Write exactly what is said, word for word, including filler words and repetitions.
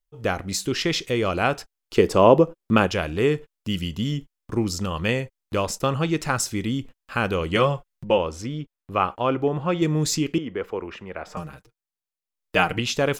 در بیست و شش ایالت کتاب، مجله، دیویدی، روزنامه، داستان‌های تصویری، هدایا، بازی و آلبوم‌های موسیقی به فروش می‌رساند. در بیشتر